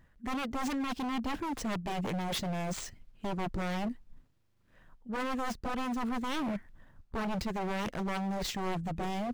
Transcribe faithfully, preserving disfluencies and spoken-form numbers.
"Then it doesn't make any difference how big an ocean is," he replied. "What are those buildings over there?" pointing to the right along the shore of the bay.